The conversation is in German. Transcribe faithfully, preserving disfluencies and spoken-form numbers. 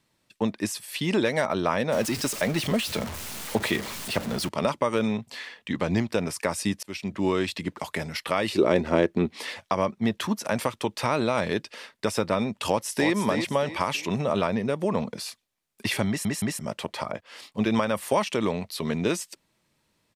und ist viel länger alleine, als ich das eigentlich möchte. Okay, ich habe eine super Nachbarin, die übernimmt dann das Gassi zwischendurch, die gibt auch gerne Streicheleinheiten, aber mir tut's einfach total leid, dass er dann trotzdem, trotzdem manchmal ein paar Stunden alleine in der Wohnung ist. Ich vermisse miss, miss immer total. Und in meiner Vorstellung zumindest